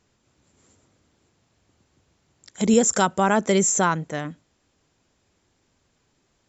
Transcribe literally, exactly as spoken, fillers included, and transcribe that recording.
резко аппарата ресанта